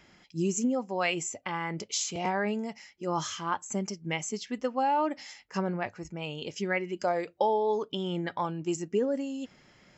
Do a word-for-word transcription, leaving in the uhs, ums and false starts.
Using your voice and sharing your heart-centered message with the world, come and work with me. If you're ready to go all in on visibility,